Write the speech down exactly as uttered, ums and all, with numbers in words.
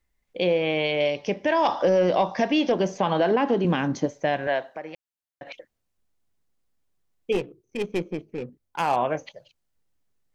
eh, che però eh, ho capito che sono dal lato di Manchester, praticamente. Sì, sì, sì, sì, sì, a ovest.